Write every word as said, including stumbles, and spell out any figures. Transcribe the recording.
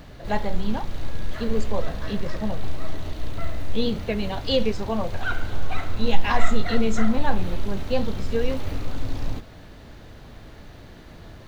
la termino y busco otra, y empiezo con otra, y termino y empiezo con otra, y así, en eso me la vivo todo el tiempo. Entonces yo digo,